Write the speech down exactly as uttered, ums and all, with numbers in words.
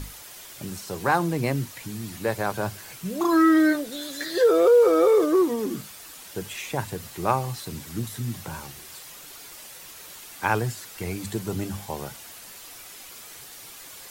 and the surrounding M Ps let out a that shattered glass and loosened boughs. Alice gazed at them in horror.